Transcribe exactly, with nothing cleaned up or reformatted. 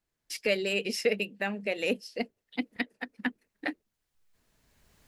कलेश, एकदम कलेश।